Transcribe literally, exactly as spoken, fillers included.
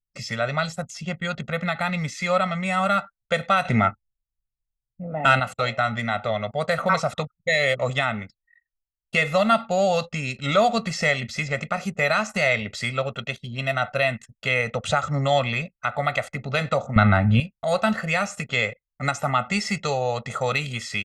Δηλαδή, μάλιστα της είχε πει ότι πρέπει να κάνει μισή ώρα με μία ώρα περπάτημα. Ναι. Αν αυτό ήταν δυνατόν. Οπότε έρχομαι σε αυτό που είπε ο Γιάννης. Και εδώ να πω ότι λόγω της έλλειψης, γιατί υπάρχει τεράστια έλλειψη, λόγω του ότι έχει γίνει ένα trend και το ψάχνουν όλοι, ακόμα και αυτοί που δεν το έχουν ανάγκη, όταν χρειάστηκε να σταματήσει το, τη χορήγηση